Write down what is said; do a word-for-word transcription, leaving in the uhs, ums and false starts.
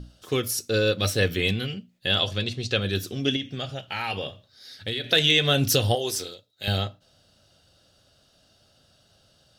kurz äh, was erwähnen, ja, auch wenn ich mich damit jetzt unbeliebt mache, aber ich habe da hier jemanden zu Hause, ja.